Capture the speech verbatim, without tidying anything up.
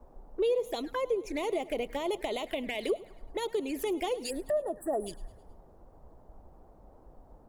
మీరు సంపాదించిన రకరకాల కళాఖండాలు నాకు నిజంగా ఎంతో నచ్చాయి.